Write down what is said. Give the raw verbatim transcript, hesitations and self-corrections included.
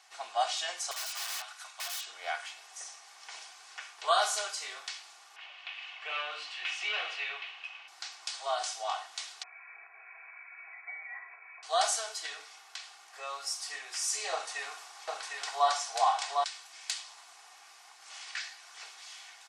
combustion, so combustion reactions. Plus O two goes to C O two plus water. Plus O two goes to C O two, O two plus water. Plus